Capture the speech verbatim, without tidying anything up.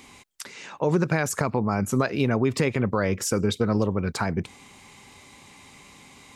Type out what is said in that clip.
Over the past couple months, and you know, we've taken a break, so there's been a little bit of time between.